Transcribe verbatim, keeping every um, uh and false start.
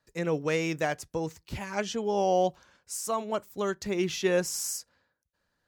in a way that's both casual, somewhat flirtatious,